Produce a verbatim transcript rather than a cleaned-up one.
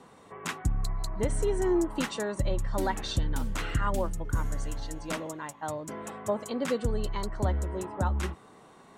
This season features a collection of powerful conversations Yolo and I held, both individually and collectively throughout the